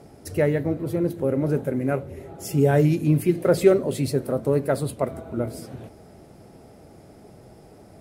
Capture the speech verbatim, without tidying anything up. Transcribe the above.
Que haya conclusiones podremos determinar si hay infiltración o si se trató de casos particulares.